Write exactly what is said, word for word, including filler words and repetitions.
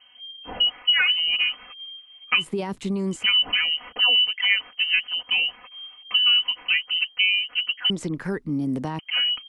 As the afternoon and curtain in the back.